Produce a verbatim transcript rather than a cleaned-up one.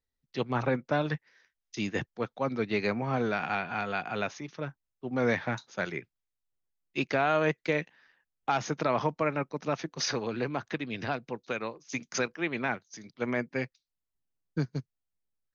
sitios más rentables. Si después cuando lleguemos a la, a, a la, a la cifra, tú me dejas salir. Y cada vez que hace trabajo para el narcotráfico se vuelve más criminal, por, pero sin ser criminal, simplemente